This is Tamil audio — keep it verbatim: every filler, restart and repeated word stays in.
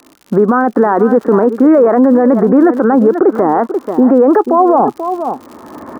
விமானத்துல அதிக சுமை, கீழே இறங்குங்கன்னு திடீர்னு சொன்னா எப்படி சார்? இங்க எங்க போவோம்?